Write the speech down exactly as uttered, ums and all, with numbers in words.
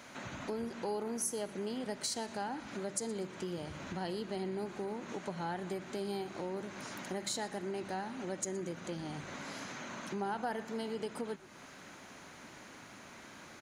उन और उनसे अपनी रक्षा का वचन लेती है। भाई बहनों को उपहार देते हैं और रक्षा करने का वचन देते हैं। महाभारत में भी देखो